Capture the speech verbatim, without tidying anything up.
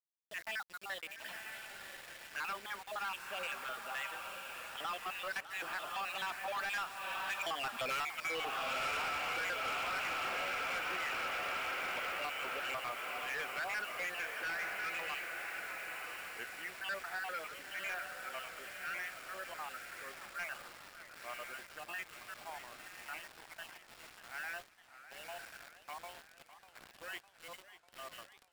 I don't remember what I'm saying, Brother David. I don't know exactly what I poured out, but I know. If that has been the same in life, if you've never had a event of the same for life, for the family, uh, the same for mama, same for me, I, all, all, three, uh,